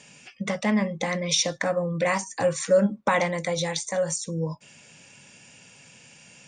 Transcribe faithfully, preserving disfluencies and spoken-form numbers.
De tant en tant aixecava un braç al front per a netejar-se la suor.